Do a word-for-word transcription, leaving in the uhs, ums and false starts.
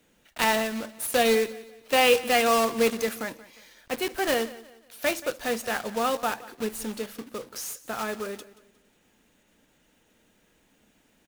Um, so they, they are really different. I did put a Facebook post out a while back with some different books that I would